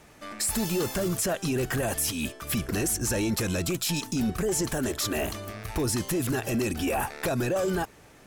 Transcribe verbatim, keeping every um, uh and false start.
Studio tańca i rekreacji. Fitness, zajęcia dla dzieci, imprezy taneczne. Pozytywna energia. Kameralna